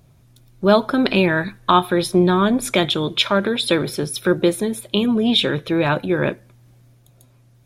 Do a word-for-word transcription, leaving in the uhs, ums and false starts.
Welcome Air offers non-scheduled charter services for business and leisure throughout Europe.